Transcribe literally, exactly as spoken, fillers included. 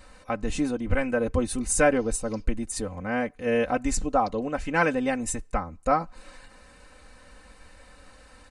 ha deciso di prendere poi sul serio questa competizione, eh, ha disputato una finale degli anni settanta